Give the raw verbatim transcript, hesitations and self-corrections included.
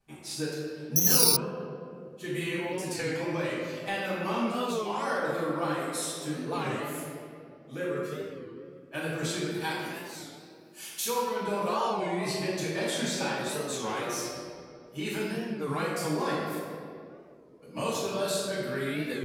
It's that no one should be able to take away. And among those are the rights to life, liberty, and the pursuit of happiness. Children don't always get to exercise those rights, even the right to life. But most of us agree that